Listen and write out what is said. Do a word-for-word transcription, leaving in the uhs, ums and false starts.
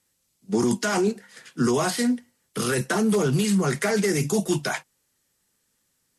brutal, lo hacen retando al mismo alcalde de Cúcuta.